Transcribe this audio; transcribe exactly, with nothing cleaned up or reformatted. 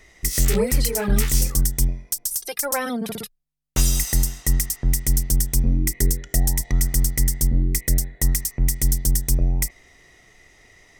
Where did you run off to? Stick around.